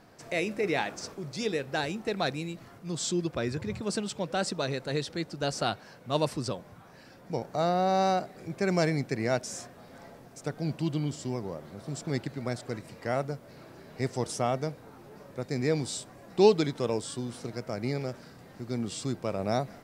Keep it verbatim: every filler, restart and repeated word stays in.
É a Interiades, o dealer da Intermarine no sul do país. Eu queria que você nos contasse, Barreto, a respeito dessa nova fusão. Bom, a Intermarine Interiades está com tudo no sul agora. Nós estamos com uma equipe mais qualificada, reforçada, para atendermos todo o litoral sul, Santa Catarina, Rio Grande do Sul e Paraná.